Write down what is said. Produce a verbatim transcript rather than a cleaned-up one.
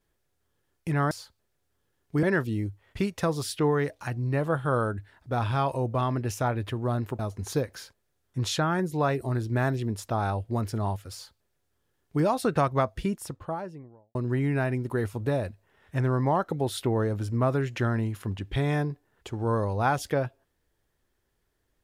In our we interview, Pete tells a story I'd never heard about how Obama decided to run for two thousand six and shines light on his management style once in office. We also talk about Pete's surprising role in reuniting the Grateful Dead and the remarkable story of his mother's journey from Japan to rural Alaska.